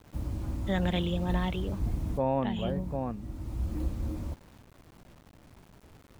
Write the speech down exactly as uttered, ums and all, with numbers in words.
रंग रलियां बना रही हो। कौन भाई हो? कौन?